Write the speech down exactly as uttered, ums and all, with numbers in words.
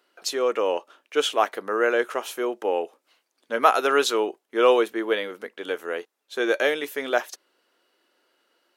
to your door, just like a Murillo Crossfield ball. No matter the result, you'll always be winning with McDelivery. So the only thing left